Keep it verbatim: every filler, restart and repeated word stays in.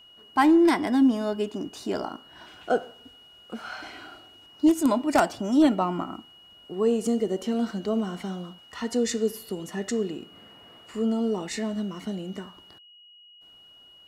把你奶奶的名额给顶替了。呃，你怎么不找婷婷帮忙？我已经给她添了很多麻烦了，她就是个总裁助理，不能老是让她麻烦领导。